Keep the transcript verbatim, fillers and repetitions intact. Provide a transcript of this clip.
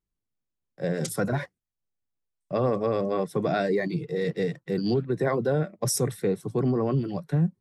آه، فده اه اه اه فبقى يعني آه، آه، المود بتاعه ده أثر في في فورمولا واحد من وقتها.